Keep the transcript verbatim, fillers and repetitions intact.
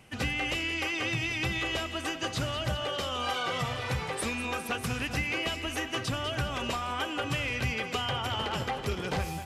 ससुर जी अब जिद छोड़ो, मान मेरी बात, दुल्हन